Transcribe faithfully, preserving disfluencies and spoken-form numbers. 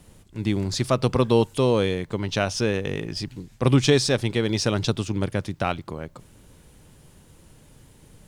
di un siffatto prodotto e cominciasse, si producesse affinché venisse lanciato sul mercato italico, ecco.